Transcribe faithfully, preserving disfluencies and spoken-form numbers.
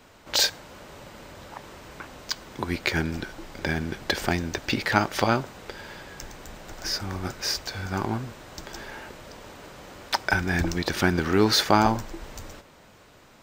we can then define the P CAP file. So let's do that one. And then we define the rules file.